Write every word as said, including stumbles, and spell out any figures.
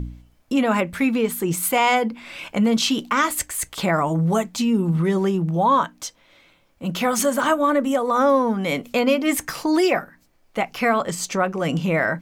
you know, had previously said. And then she asks Carol, what do you really want? And Carol says, I want to be alone. And, and it is clear that Carol is struggling here